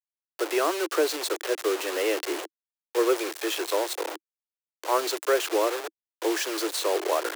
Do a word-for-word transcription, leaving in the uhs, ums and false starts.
But the omnipresence of heterogeneity, or living fishes also, ponds of fresh water, oceans of salt water,